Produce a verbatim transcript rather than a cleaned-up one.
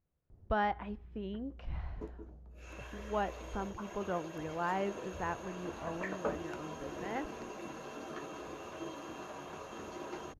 But I think what some people don't realize is that when you own and run your own business,